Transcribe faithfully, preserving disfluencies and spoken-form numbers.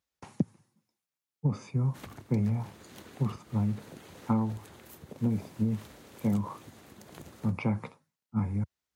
Wthio, beia, wrthblaid, aw, noethni, dewch, prosiect, aur.